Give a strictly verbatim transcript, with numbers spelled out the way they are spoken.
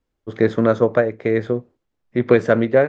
pues que es una sopa de queso. Y pues a mí ya